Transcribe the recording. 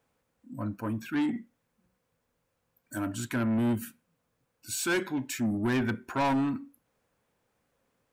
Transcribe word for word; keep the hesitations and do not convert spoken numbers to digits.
one point three, and I'm just going to move the circle to where the prong